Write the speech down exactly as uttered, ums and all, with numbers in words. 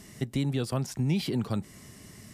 mit denen wir sonst nicht in Kontakt